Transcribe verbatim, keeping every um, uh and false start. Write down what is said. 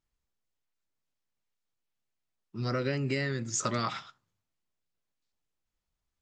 مهرجان جامد بصراحة.